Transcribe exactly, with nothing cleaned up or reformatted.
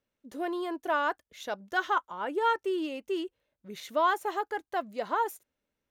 ध्वनियन्त्रात् शब्दः आयाति एति विश्वासः कर्तव्यः अस्ति।